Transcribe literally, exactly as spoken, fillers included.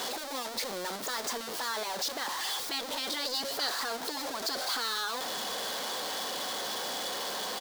คือมองถึงน้ำตาลชลิตาแล้วที่แบบเป็นเพชรระยิบแบบทั้งตัวหัวจดเท้า